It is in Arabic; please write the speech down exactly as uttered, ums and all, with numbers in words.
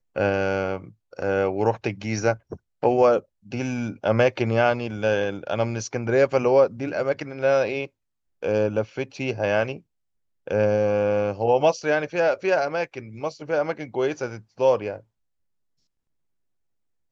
آه آه ورحت الجيزة. هو دي الأماكن يعني اللي أنا من اسكندرية، فاللي هو دي الأماكن اللي أنا إيه آه لفيت فيها يعني. آه هو مصر يعني فيها فيها أماكن، مصر فيها أماكن كويسة تتزار يعني.